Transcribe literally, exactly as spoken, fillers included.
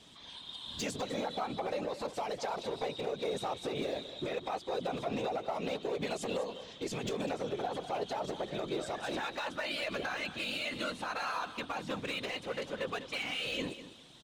जिस बकरी का कान पकड़ेंगे वो सब साढ़े चार सौ रुपए किलो के हिसाब से ही है। मेरे पास कोई दन फन्नी वाला काम नहीं, कोई भी नस्ल लो, इसमें जो भी नस्ल दिख रहा है सब साढ़े चार सौ रुपए किलो के हिसाब से। आकाश भाई ये बताएं कि ये जो सारा आपके पास जो ब्रीड है, छोटे छोटे बच्चे हैं,